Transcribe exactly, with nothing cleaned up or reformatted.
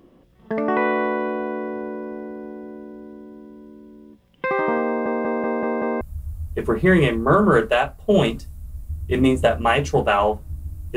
If we're hearing a murmur at that point, it means that mitral valve